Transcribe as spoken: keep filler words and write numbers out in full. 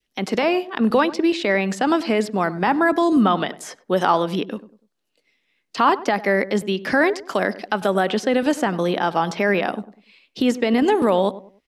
And today, I'm going to be sharing some of his more memorable moments with all of you. Todd Decker is the current clerk of the Legislative Assembly of Ontario. He's been in the role